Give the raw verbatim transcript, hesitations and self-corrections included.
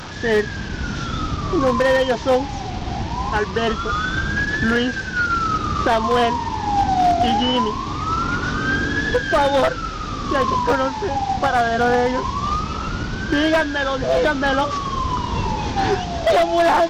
El nombre de ellos son Alberto, Luis, Samuel y Jimmy. Por favor, si hay que conocer el paradero de ellos, díganmelo, díganmelo. Yo voy a